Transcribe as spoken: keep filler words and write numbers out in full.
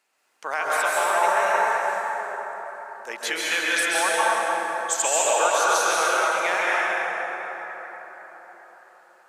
Perhaps some already. They tuned in this morning, saw the verses that I'm looking at.